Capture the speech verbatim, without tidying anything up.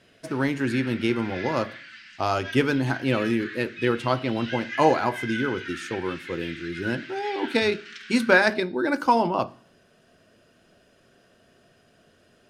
The Rangers even gave him a look, uh, given how, you know, they were talking at one point, oh, out for the year with these shoulder and foot injuries. And then, oh, okay, he's back and we're going to call him up.